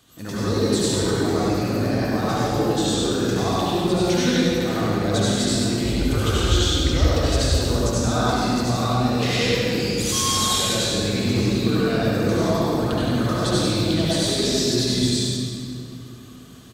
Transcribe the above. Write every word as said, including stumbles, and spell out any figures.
In a really disorder, biological disorder, often was untreated. As recently became the first drug test for what's not in his body and it should be. Just to be a believer at the wrong or democracy, he has fixed his use.